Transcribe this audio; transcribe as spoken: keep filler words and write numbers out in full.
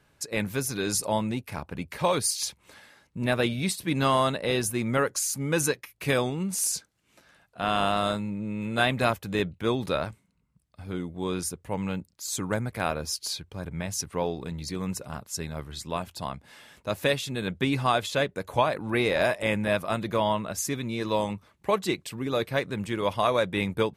and visitors on the Kapiti coast. Now, they used to be known as the Miriksmizik kilns, uh, named after their builder, who was a prominent ceramic artist who played a massive role in New Zealand's art scene over his lifetime. They're fashioned in a beehive shape, they're quite rare, and they've undergone a seven-year-long project to relocate them due to a highway being built